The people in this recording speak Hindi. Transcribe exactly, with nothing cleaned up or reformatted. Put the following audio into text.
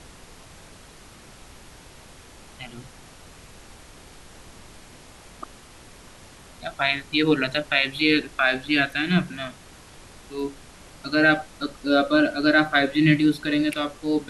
हेलो, क्या फाइव ये बोल रहा था, फाइव जी फाइव जी आता है ना अपना, तो अगर आप अगर अगर आप फाइव जी नेट यूज़ करेंगे तो आपको